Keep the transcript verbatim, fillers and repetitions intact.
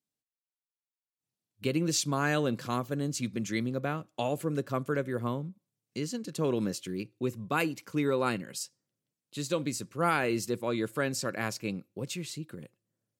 Getting the smile and confidence you've been dreaming about, all from the comfort of your home, isn't a total mystery with Byte clear aligners. Just don't be surprised if all your friends start asking, "What's your secret?"